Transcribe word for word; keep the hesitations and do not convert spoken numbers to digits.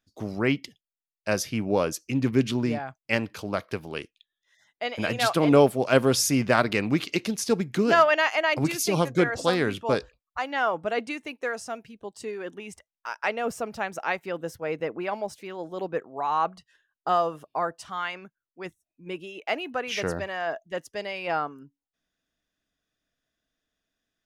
great as he was individually yeah. and collectively. And, and I just know, don't know if we'll ever see that again. We it can still be good. No, and I and I and do we can still have good players, people, but I know, but I do think there are some people too. At least I, I know sometimes I feel this way, that we almost feel a little bit robbed of our time with Miggy. Anybody sure. that's been a that's been a um